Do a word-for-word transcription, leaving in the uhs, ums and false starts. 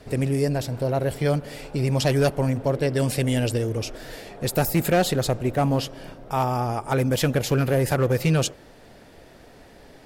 de mil viviendas en toda la región y dimos ayudas por un importe de once millones de euros. Estas cifras, si las aplicamos a, a la inversión que suelen realizar los vecinos,